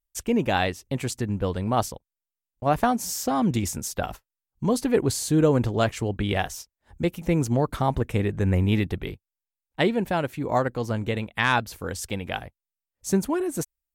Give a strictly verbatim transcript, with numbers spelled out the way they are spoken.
skinny guys interested in building muscle. While I found some decent stuff, most of it was pseudo-intellectual B S, making things more complicated than they needed to be. I even found a few articles on getting abs for a skinny guy. Since when is a